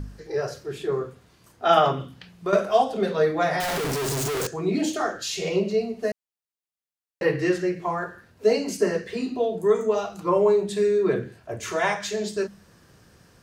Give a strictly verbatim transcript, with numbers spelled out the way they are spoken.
Yes, for sure. Um, but ultimately what happens is this. When you start changing things at a Disney park, things that people grew up going to and attractions that